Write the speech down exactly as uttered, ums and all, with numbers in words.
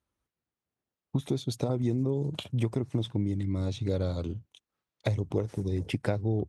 Justo eso estaba viendo. Yo creo que nos conviene más llegar al aeropuerto de Chicago